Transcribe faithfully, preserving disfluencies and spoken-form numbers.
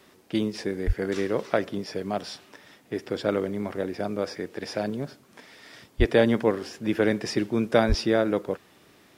quince de febrero al quince de marzo. Esto ya lo venimos realizando hace tres años y este año por diferentes circunstancias lo corregimos.